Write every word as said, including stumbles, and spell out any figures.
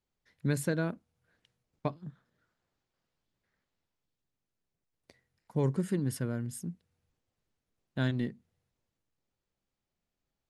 Mesela pa- korku filmi sever misin? Yani